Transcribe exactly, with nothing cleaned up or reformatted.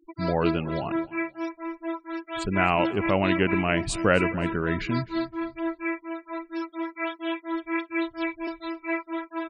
more than one. So now if I want to go to my spread of my duration,